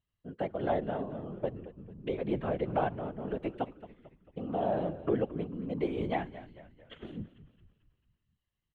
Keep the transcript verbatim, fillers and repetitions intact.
tay còn lại là mình để cái điện thoại trên bàn nó nó lướt TikTok. Nhưng mà đôi lúc mình mình để ở nhà